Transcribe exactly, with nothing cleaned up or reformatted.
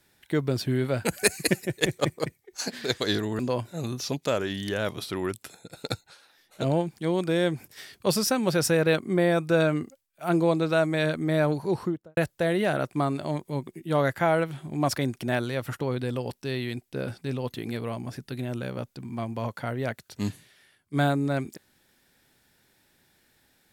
gubbens huvud. Det var ju roligt. Då. Sånt där är ju jävligt roligt. Ja, jo, det... Och så sen måste jag säga det med... Eh, angående det där med, med att skjuta rätt älgar, att man och, och jaga kalv och man ska inte gnälla. Jag förstår hur det låter. Det, är ju inte, det låter ju inget bra. Man sitter och gnäller över att man bara har kalvjakt. Mm. Men... Eh,